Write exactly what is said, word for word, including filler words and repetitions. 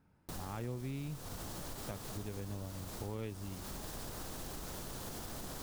májový, tak bude venovaný poézii.